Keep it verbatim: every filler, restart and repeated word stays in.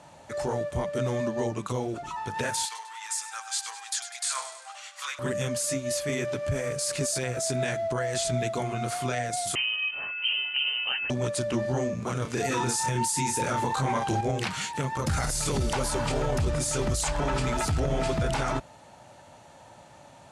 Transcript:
The crow pumping on the road to gold, but that story is another story to be told. Flagrant M Cs feared the past, kiss ass and act brash, and they going in the flash. Into the room, one of the illest M Cs to ever come out the womb. Young Picasso wasn't born with a silver spoon, he was born with a knowledge.